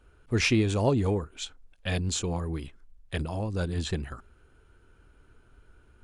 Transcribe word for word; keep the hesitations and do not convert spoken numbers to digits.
For she is all yours, and so are we, and all that is in her.